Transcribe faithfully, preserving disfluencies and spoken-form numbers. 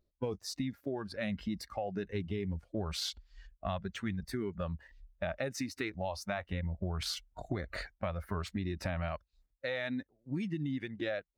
both Steve Forbes and Keats called it a game of horse uh, between the two of them. Uh, N C State lost that game of horse quick by the first media timeout. And we didn't even get